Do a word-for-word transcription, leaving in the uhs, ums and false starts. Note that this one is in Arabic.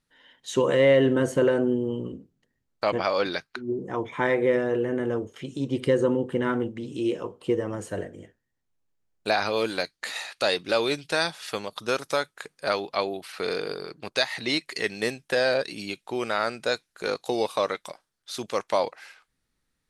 سؤال مثلا، طب هقول لك. فلسفي او حاجة اللي انا لو في ايدي كذا ممكن اعمل بيه ايه او كده مثلا يعني. لا هقول لك. طيب لو انت في مقدرتك او او في متاح ليك ان انت يكون عندك قوة خارقة، سوبر باور،